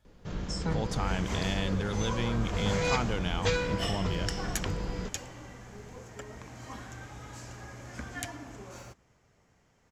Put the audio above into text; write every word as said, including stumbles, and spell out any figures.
full time, and they're living in a condo now in Colombia.